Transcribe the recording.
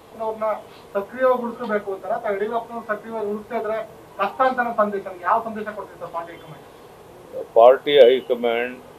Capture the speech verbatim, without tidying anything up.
ಅವ್ರನ್ನ ಸಕ್ರಿಯಗೊಳಿಸಬೇಕು ಅಂತಾರ ಅಥವಾ ಯಡಿಯೂರಪ್ಪನ ಸಕ್ರಿಯವಾಗಿ ಉಳಿಸಿದ್ರೆ ಕಷ್ಟ ಅಂತ ಸಂದೇಶ ಯಾವ ಸಂದೇಶ ಕೊಡ್ತೀವಿ sir party high command? Party high command